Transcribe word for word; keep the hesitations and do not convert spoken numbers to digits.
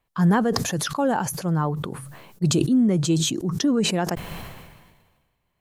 a nawet przedszkole astronautów, gdzie inne dzieci uczyły się latać